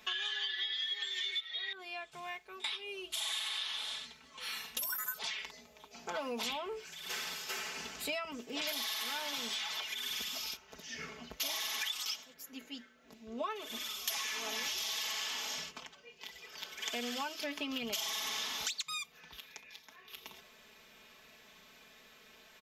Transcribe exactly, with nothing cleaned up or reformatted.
Early, Echo Echo three. Hello, home. See, I'm even running. Okay. Let's defeat one. one. In one thirty minutes.